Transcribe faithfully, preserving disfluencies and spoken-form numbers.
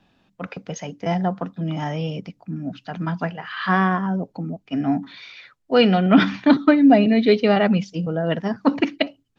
porque pues ahí te das la oportunidad de, de como estar más relajado, como que no, uy, no, no, no me imagino yo llevar a mis hijos, la verdad.